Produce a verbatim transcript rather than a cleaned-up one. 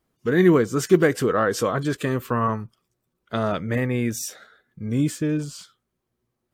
But anyways, let's get back to it. All right, so I just came from uh, Manny's niece's